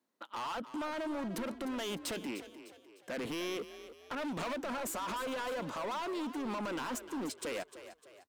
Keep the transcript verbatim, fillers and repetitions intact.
आत्मानम् उद्धर्तुं न इच्छति तर्हि अहं भवतः साहाय्याय भवामि इति मम नास्ति निश्चयः।